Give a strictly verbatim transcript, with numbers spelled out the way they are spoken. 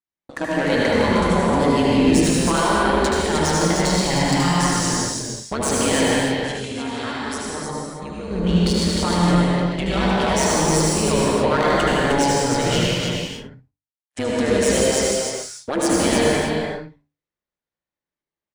Current normally used five two thousand ten taxes. Once again, if you do not have this form, you will need to find it. Do not guess on this field or enter this information. Field thirty-six. Once again,